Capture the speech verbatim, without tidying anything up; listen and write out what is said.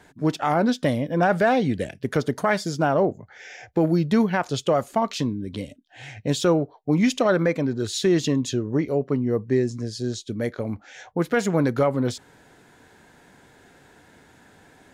which I understand, and I value that because the crisis is not over. But we do have to start functioning again. And so when you started making the decision to reopen your businesses, to make them, well, especially when the governors